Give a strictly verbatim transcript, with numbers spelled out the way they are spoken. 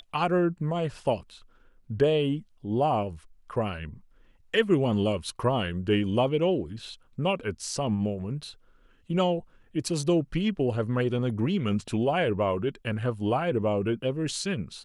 uttered my thoughts. They love crime. Everyone loves crime. They love it always, not at some moments. You know, it's as though people have made an agreement to lie about it and have lied about it ever since.